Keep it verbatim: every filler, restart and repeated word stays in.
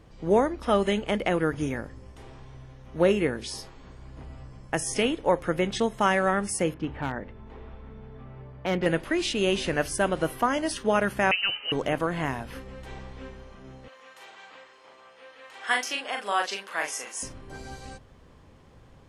warm clothing and outer gear, waders, a state or provincial firearm safety card, and an appreciation of some of the finest waterfowl you'll ever have. Hunting and lodging prices.